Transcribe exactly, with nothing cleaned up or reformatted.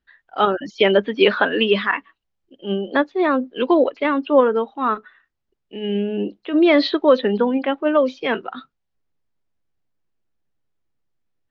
嗯，显得自己很厉害。嗯，那这样如果我这样做了的话，嗯，就面试过程中应该会露馅吧？